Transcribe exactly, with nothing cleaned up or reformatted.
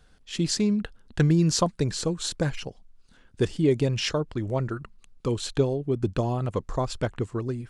She seemed to mean something so special that he again sharply wondered, though still with the dawn of a prospect of relief,